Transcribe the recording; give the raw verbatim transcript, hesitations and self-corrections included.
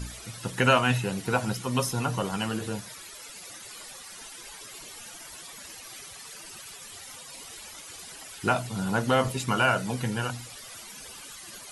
طب كده ماشي، يعني كده هنصطاد بس هناك ولا هنعمل ايه تاني؟ لا هناك بقى مفيش ملاعب ممكن نلعب.